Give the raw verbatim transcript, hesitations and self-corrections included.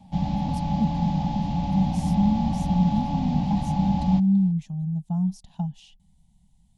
The song seemed even more fascinating than usual in the vast hush.